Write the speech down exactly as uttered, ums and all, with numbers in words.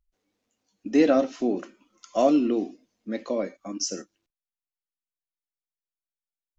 "There are four, all low," McCoy answered.